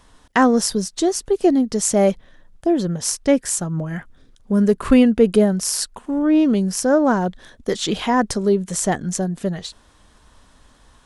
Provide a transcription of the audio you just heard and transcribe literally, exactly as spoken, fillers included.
Alice was just beginning to say, "There's a mistake somewhere," when the Queen began screaming so loud that she had to leave the sentence unfinished.